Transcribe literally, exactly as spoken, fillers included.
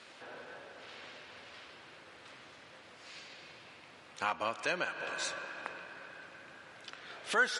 How about them apples? First